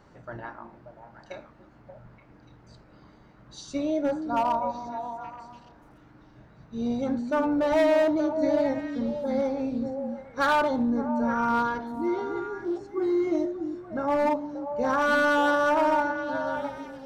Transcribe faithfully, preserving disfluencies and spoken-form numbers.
for now, but um, I can't. She was lost in so many different ways, out in the darkness with no guide.